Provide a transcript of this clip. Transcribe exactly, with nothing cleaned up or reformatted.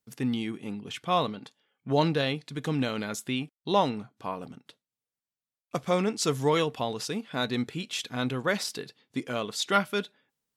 of the new English Parliament, one day to become known as the Long Parliament. Opponents of royal policy had impeached and arrested the Earl of Strafford,